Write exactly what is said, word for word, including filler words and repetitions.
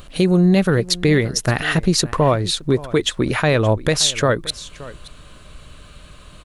he will never experience that happy surprise with which we hail our best strokes.